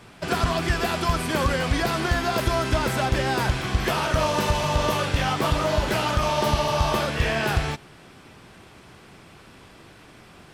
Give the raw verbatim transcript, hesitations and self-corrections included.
Дороги ведут в миры, яны ведут до себе. Коронья, помру, коронья.